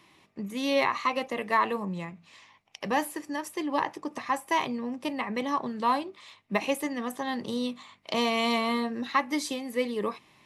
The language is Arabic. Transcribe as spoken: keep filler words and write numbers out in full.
دي حاجة ترجع لهم يعني. بس في نفس الوقت كنت حاسة إن ممكن نعملها أونلاين، بحيث إن مثلًا إيه، آآ ما حدش ينزل يروح